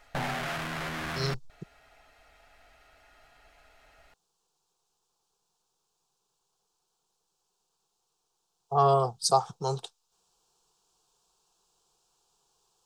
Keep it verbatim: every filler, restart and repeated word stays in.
مم. اه صح، ممكن.